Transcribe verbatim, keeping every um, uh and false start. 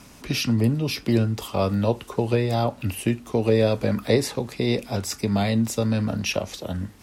Olympischen Winterspielen traten Nordkorea und Südkorea beim Eishockey als gemeinsame Mannschaft an.